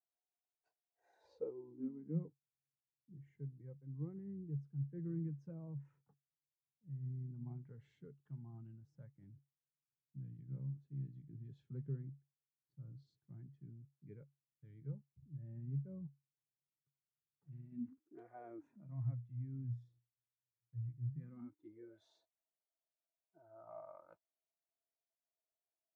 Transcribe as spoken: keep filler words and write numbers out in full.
So there we go. It should be up and running. It's configuring itself, and the monitor should come on in a second. There you go. See, as you can see, it's flickering. So I was trying to get up. There you go. There you go. And I have, I don't have to use, as you can see, I don't have to use uh,